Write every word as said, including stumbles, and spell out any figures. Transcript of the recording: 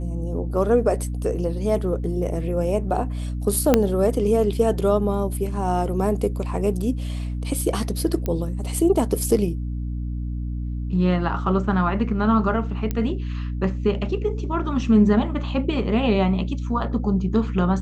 يعني وجربي بقى تت... اللي هي الرو... ال- الروايات بقى، خصوصا الروايات اللي هي اللي فيها دراما وفيها رومانتك والحاجات دي، تحسي هتبسطك والله، هتحسي انت هتفصلي. يا لا خلاص، انا اوعدك ان انا هجرب في الحتة دي. بس اكيد انتي برضو مش من زمان بتحبي القراية، يعني اكيد في وقت كنتي طفلة